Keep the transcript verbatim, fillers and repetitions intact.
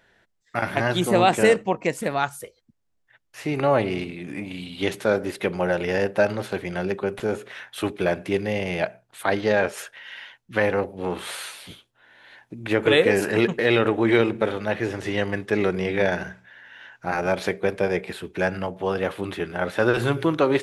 Ajá, es Aquí se va a como hacer que, porque se va a hacer. sí, ¿no? Y, y esta disque moralidad de Thanos, al final de cuentas, su plan tiene fallas, pero pues yo ¿Tú creo que crees? el, el orgullo del personaje sencillamente lo niega a darse cuenta de que su plan no podría funcionar. O sea, desde un punto de vista